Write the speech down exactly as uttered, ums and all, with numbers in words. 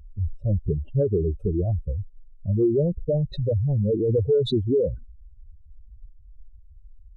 I thanked him heartily for the offer, and we walked back to the hamlet where the horses were.